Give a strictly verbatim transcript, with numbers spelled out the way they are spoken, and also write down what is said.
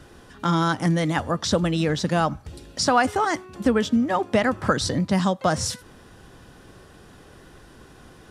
uh, and the network so many years ago. So I thought there was no better person to help us